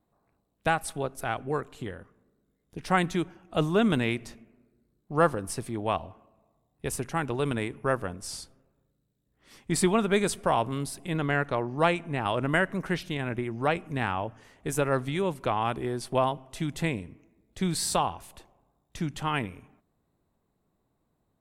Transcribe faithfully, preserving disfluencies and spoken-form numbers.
That's what's at work here. They're trying to eliminate reverence, if you will. Yes, they're trying to eliminate reverence. You see, one of the biggest problems in America right now, in American Christianity right now, is that our view of God is, well, too tame, too soft, too tiny.